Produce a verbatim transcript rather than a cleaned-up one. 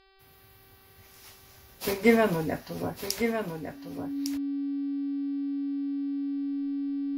Kai gyvenu Lietuva, kai gyvenu Lietuva.